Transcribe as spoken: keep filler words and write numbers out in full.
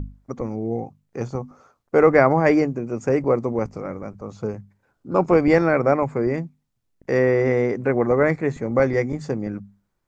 cuarto, no hubo eso, pero quedamos ahí entre tercer y cuarto puesto, la verdad. Entonces, no fue bien, la verdad, no fue bien. Eh, recuerdo que la inscripción valía quince mil